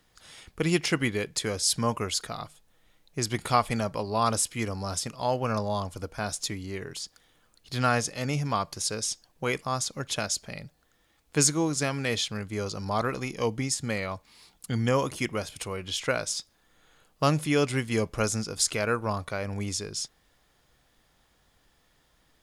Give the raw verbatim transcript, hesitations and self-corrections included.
but he attributed it to a smoker's cough. He has been coughing up a lot of sputum lasting all winter long for the past two years. He denies any hemoptysis, weight loss, or chest pain. Physical examination reveals a moderately obese male and no acute respiratory distress. Lung fields reveal presence of scattered rhonchi and wheezes.